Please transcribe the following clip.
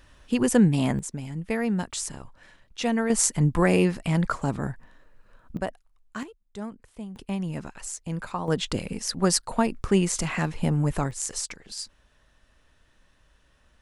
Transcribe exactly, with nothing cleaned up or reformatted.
He was a man's man, very much so, generous and brave and clever. But I don't think any of us in college days was quite pleased to have him with our sisters.